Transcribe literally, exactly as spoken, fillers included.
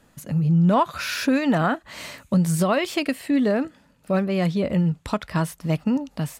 Das ist irgendwie noch schöner. Und solche Gefühle wollen wir ja hier im Podcast wecken, dass